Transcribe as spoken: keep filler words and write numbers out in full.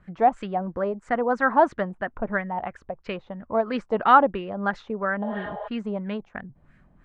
dressy young blade said it was her husband's that put her in that expectation, or at least it ought to be, unless she were another Ephesian matron.